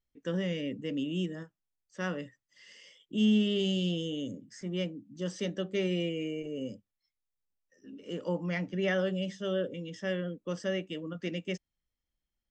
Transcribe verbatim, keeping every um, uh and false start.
de, de mi vida, ¿sabes? Y si bien yo siento que eh, o me han criado en eso, en esa cosa de que uno tiene que